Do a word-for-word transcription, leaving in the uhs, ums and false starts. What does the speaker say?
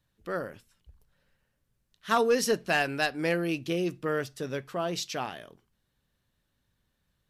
birth. How is it then that Mary gave birth to the Christ child?